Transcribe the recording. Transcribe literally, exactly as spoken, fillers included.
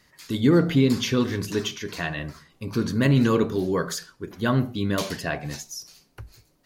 The European children's literature canon includes many notable works with young female protagonists.